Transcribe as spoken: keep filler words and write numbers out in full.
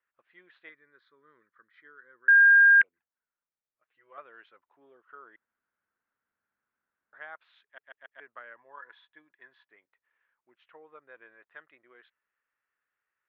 A few stayed in the saloon from sheer irritation. A few others of cooler courage, perhaps aided by a more astute instinct, which told them that in attempting to escape,